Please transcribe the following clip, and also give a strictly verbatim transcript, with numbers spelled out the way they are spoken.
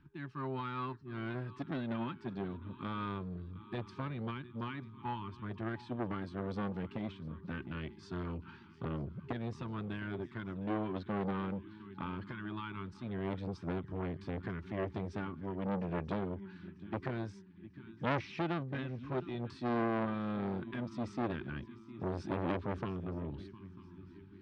there for a while. You know, I didn't really know what to do. Um, it's funny, my, my boss, my direct supervisor was on vacation that night, so um, getting someone there that kind of knew what was going on, uh, kind of relied on senior agents at that point to kind of figure things out, what we needed to do, because you should have been put into uh, M C C that night, was if, if we followed the rules.